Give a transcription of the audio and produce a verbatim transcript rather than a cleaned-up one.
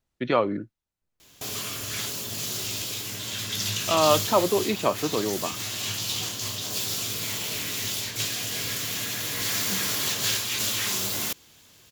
去钓鱼。呃，差不多一小时左右吧。